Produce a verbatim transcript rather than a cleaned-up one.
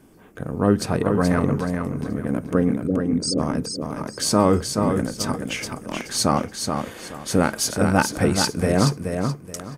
Going to rotate, rotate around, around, and we're going to bring bring the side like so. So we're going to touch, touch like so. So so that's uh, that piece there. There.